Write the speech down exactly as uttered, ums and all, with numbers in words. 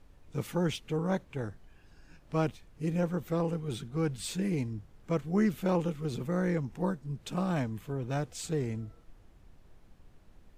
the first director, but he never felt it was a good scene. But we felt it was a very important time for that scene.